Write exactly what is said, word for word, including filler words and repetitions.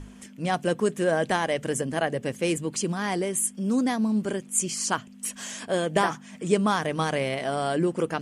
Mi-a plăcut tare prezentarea de pe Facebook și mai ales nu ne-am îmbrățișat. Da, da. E mare, mare lucru ca